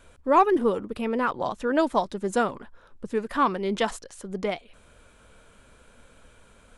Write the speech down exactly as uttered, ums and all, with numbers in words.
Robin Hood became an outlaw through no fault of his own, but through the common injustice of the day.